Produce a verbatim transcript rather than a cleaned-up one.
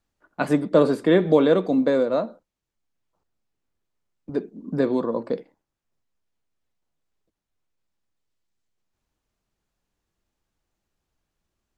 Así que, pero se escribe bolero con B, ¿verdad? De, de burro, ok.